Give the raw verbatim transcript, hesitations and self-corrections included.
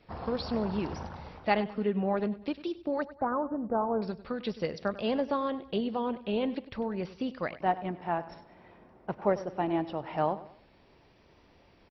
personal use. That included more than fifty-four thousand dollars of purchases from Amazon, Avon, and Victoria's Secret. That impacts, of course, the financial health